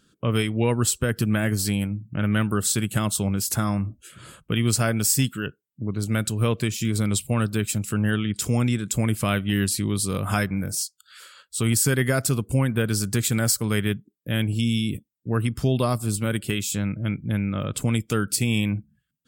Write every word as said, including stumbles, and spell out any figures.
of a well-respected magazine and a member of city council in his town, but he was hiding a secret with his mental health issues and his porn addiction for nearly twenty to twenty-five years. He was uh, hiding this. So he said it got to the point that his addiction escalated, and he, where he pulled off his medication in, in uh, twenty thirteen,